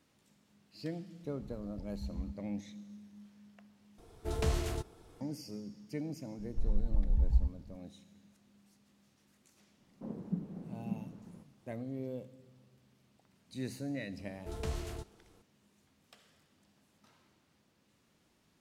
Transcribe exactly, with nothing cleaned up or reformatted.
心就叫那个什么东西，同时精神的作用那个什么东西啊，等于几十年前